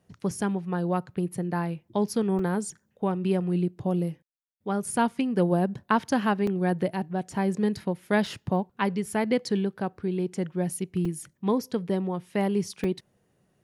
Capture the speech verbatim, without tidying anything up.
for some of my workmates and I, also known as kuambia mwili pole. While surfing the web, after having read the advertisement for fresh pork, I decided to look up related recipes. Most of them were fairly straightforward.